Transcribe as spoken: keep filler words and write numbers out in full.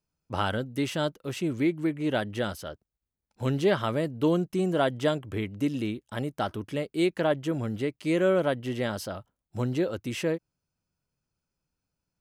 भारत देशांत अशीं वेगवेगळीं राज्यां आसात. म्हणजे हांवें दोन तीन राज्यांक भेट दिल्ली आनी तातूंतलें एक राज्य म्हणजे केरळ राज्य जें आसा, म्हणजे अतिशय